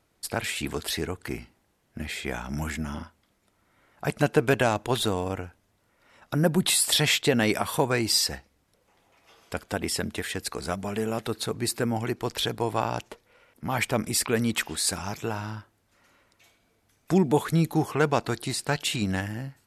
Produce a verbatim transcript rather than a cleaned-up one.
starší o tři roky než já možná. Ať na tebe dá pozor a nebuď střeštěnej a chovej se. Tak tady jsem tě všecko zabalila, to, co byste mohli potřebovat. Máš tam i skleničku sádla. Půl bochníku chleba, to ti stačí, ne?